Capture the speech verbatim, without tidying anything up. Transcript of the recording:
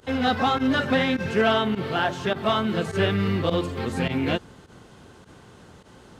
Upon the big drum, clash upon the cymbals, we'll sing a